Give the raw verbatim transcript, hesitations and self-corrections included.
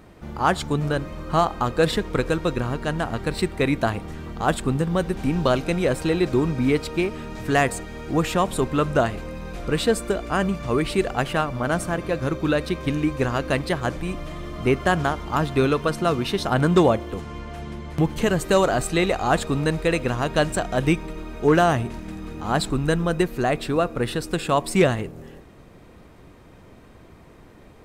Arch Kundan हा आकर्षक प्रकल्प ग्राहकांना आकर्षित करीत आहे। आर्च कुंदनमध्ये तीन बाल्कनी असलेले दोन बी एच के फ्लॅट्स व शॉप्स उपलब्ध आहेत। प्रशस्त आणि हवेशीर अशा मनासारख्या घरकुलाची किल्ली ग्राहकांच्या हाती देताना आर्च डेव्हलपर्सला विशेष आनंद वाटतो। मुख्य रस्त्यावर असलेले आर्च कुंदनकडे ग्राहकांचा अधिक ओढा आहे। आर्च कुंदनमध्ये फ्लॅट शिवाय प्रशस्त शॉप्सही आहेत।